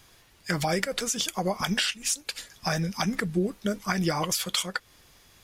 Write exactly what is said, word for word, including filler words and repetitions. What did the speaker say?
Er weigerte sich aber anschließend, einen angebotenen Einjahresvertrag